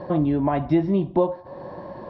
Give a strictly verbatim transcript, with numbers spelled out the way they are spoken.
you my Disney book